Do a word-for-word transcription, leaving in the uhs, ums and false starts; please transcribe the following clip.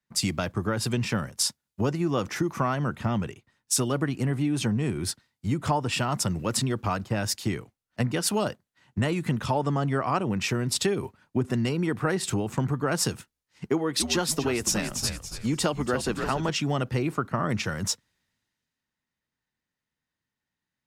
To you by Progressive Insurance. Whether you love true crime or comedy, celebrity interviews or news, you call the shots on what's in your podcast queue. And guess what? Now you can call them on your auto insurance too with the Name Your Price tool from Progressive. It works, it works just the way it sounds. It sounds. You tell Progressive, you tell Progressive how much you want to pay for car insurance,